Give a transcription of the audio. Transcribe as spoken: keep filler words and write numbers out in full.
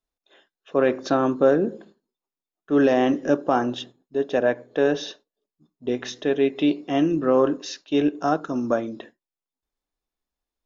For example, to land a punch, the character's dexterity and brawl skill are combined.